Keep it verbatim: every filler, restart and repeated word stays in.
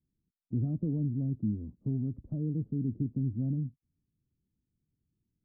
Without the ones like you, who work tirelessly to keep things running,